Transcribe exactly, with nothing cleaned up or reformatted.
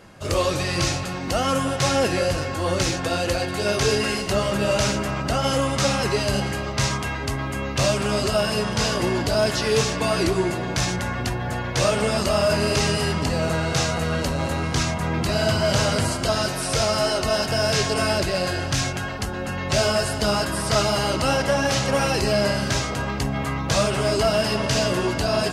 Брови на рукаве, мой порядковый номер на рукаве. Пожелай мне удачи в бою, пожелай мне не остаться в этой траве, не остаться в этой траве. Пожелай мне удачи.